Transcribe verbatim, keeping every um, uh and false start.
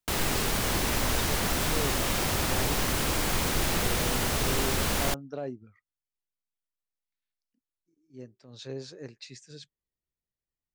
Adam Driver. Y entonces el chiste es